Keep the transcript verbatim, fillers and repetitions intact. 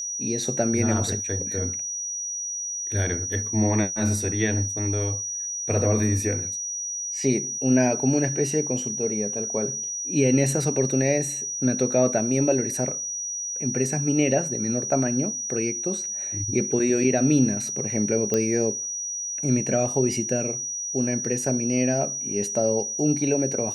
Y eso también Ah, hemos hecho, por perfecto. ejemplo. Claro, es como una asesoría en el fondo para tomar decisiones. Sí, una, como una especie de consultoría, tal cual. Y en esas oportunidades me ha tocado también valorizar empresas mineras de menor tamaño, proyectos, y he Ujú. podido ir a minas, por ejemplo, he podido en mi trabajo visitar una empresa minera y he estado un kilómetro